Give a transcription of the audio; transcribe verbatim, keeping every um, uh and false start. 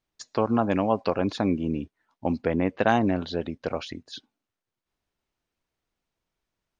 torna de nou al torrent sanguini, on penetra en els eritròcits.